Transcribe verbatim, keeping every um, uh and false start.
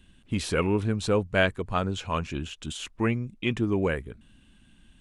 He settled himself back upon his haunches to spring into the wagon.